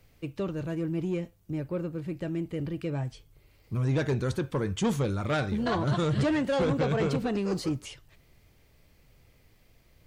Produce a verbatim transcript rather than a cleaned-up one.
Director de Radio Almería, me acuerdo perfectamente, Enrique Valle. No me diga que entraste por enchufe en la radio. No, yo no he entrado nunca por enchufe en ningún sitio.